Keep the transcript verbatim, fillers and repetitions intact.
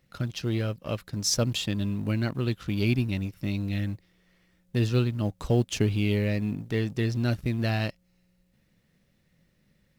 country of, of consumption, and we're not really creating anything, and there's really no culture here, and there, there's nothing that